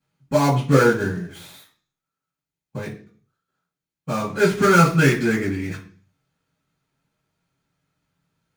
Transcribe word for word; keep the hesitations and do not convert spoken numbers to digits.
Bob's Burgers. Wait. Um, it's pronounced Nate Diggity.